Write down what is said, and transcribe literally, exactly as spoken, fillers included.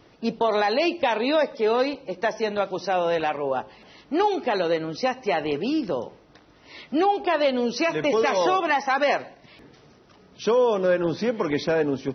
Y por la ley Carrió es que hoy está siendo acusado de la Rúa. Nunca lo denunciaste a debido. Nunca denunciaste puedo... esas obras. A ver. Yo no denuncié porque ya denunció.